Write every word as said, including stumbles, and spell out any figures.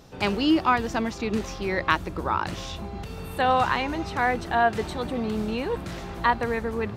And we are the summer students here at the garage. So I am in charge of the children and youth at the Riverwood